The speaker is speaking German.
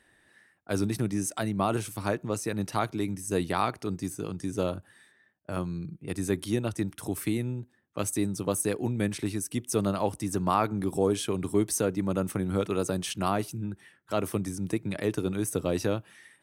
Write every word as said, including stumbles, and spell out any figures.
Also nicht nur dieses animalische Verhalten, was sie an den Tag legen, dieser Jagd und diese und dieser, ähm, ja, dieser Gier nach den Trophäen, was denen sowas sehr Unmenschliches gibt, sondern auch diese Magengeräusche und Rülpser, die man dann von ihm hört oder sein Schnarchen, gerade von diesem dicken, älteren Österreicher.